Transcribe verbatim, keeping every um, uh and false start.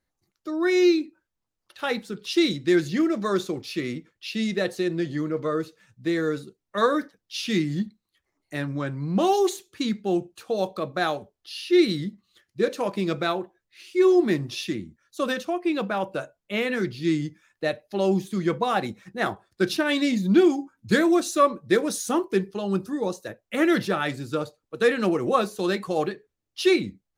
three types of chi. There's universal chi, chi that's in the universe. There's earth chi. And when most people talk about chi, they're talking about human chi. So they're talking about the energy that flows through your body. Now, the Chinese knew there was some, there was something flowing through us that energizes us, but they didn't know what it was, so they called it chi.